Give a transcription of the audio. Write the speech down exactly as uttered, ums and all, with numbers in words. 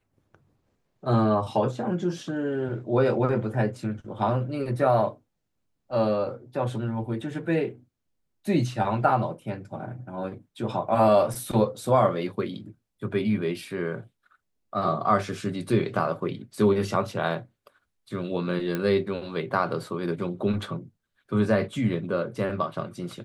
嗯，好像就是我也我也不太清楚，好像那个叫呃叫什么什么会，就是被最强大脑天团，然后就好呃索索尔维会议就被誉为是呃二十世纪最伟大的会议，所以我就想起来，这种我们人类这种伟大的所谓的这种工程，都是在巨人的肩膀上进行